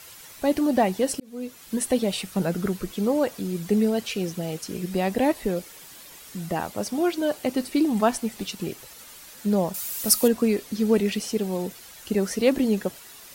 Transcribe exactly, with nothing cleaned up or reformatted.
Поэтому да, если вы настоящий фанат группы Кино и до мелочей знаете их биографию, да, возможно, этот фильм вас не впечатлит. Но поскольку его режиссировал Кирилл Серебренников,